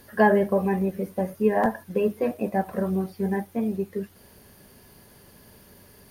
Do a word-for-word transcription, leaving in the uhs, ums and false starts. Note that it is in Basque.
gabeko manifestazioak deitzen eta promozionatzen dituzte.